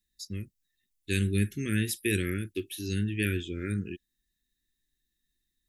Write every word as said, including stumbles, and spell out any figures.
Senão já não aguento mais esperar, tô precisando de viajar.